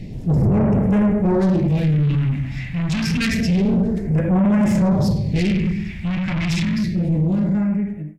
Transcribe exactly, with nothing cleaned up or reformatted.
The fourth one already there. And just next to you, the online shops paid on commissions over one hundred